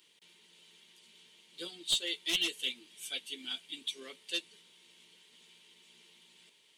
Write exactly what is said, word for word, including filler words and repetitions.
"Don't say anything," Fatima interrupted.